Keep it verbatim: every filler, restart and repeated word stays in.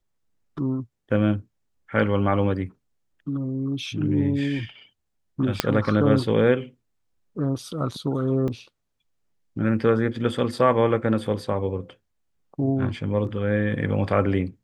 مم. تمام. حلوة المعلومة دي. ماشي. مش أسألك نشوف. أنا بقى سؤال. اسأل سؤال. من أنت بقى جبت لي سؤال صعب، أقول لك أنا سؤال صعب برضه، قول. عشان برضه إيه يبقى متعادلين.